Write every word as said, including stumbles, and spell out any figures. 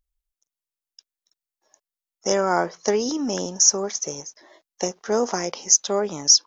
There are three main sources that provide historians